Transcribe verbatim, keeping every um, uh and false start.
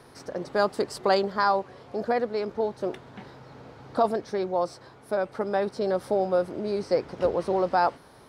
And to be able to explain how incredibly important Coventry was for promoting a form of music that was all about